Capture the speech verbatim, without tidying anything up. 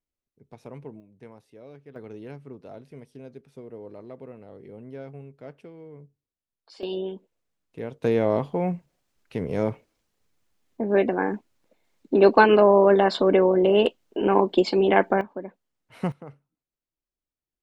Pasaron por mu- demasiado, es que la cordillera es brutal. Si imagínate pues, sobrevolarla por un avión ya es un cacho. Sí, Quedarte ahí abajo, qué miedo. es verdad. Yo cuando la sobrevolé no quise mirar para afuera.